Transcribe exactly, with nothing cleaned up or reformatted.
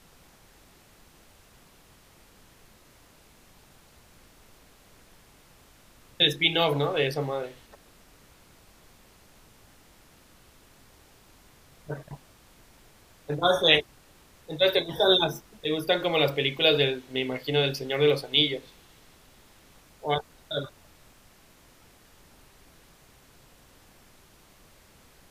El spin-off, ¿no? De esa madre. Entonces, eh, entonces te gustan las, te gustan como las películas del, me imagino, del Señor de los Anillos. O-